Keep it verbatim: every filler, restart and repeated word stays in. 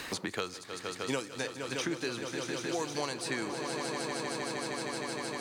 Because, you know, the, the truth is, Ward one and two